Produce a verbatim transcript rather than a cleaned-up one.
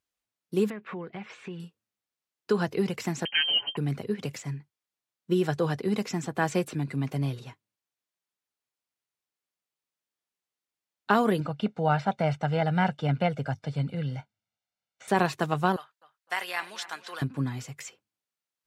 Liverpool F C tuhatyhdeksänsataakuusikymmentäyhdeksän - tuhatyhdeksänsataaseitsemänkymmentäneljä. Aurinko kipuaa sateesta vielä märkien peltikattojen ylle. Sarastava valo värjää mustan tulenpunaiseksi.